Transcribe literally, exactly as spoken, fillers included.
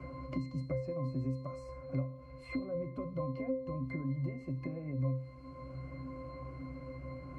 Qu'est-ce qui se passait dans ces espaces? Alors, sur la méthode d'enquête, donc l'idée c'était donc